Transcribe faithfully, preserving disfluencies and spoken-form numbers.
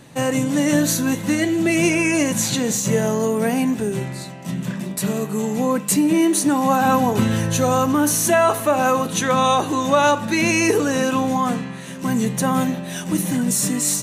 Daddy lives within me, it's just yellow rain boots. Tug-of-war teams, no, I won't draw myself, I will draw who I'll be, little one, when you're done with insisting.